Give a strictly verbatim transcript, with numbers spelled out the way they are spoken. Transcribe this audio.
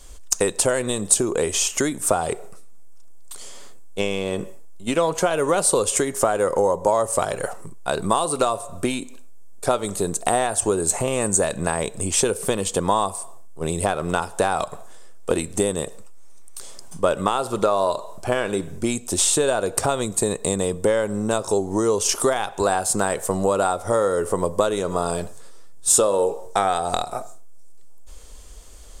it turned into a street fight. And you don't try to wrestle a street fighter or a bar fighter. Uh, Mazadov beat Covington's ass with his hands that night. He should have finished him off when he had him knocked out, but he didn't. But Masvidal apparently beat the shit out of Covington in a bare-knuckle real scrap last night, from what I've heard from a buddy of mine. So, uh,